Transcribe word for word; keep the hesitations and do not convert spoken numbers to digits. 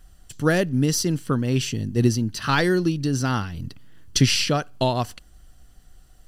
spread misinformation that is entirely designed to shut off